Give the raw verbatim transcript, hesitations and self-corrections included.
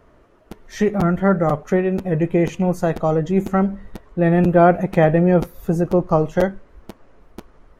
She earned her doctorate in educational psychology from Leningrad Academy of Physical Culture.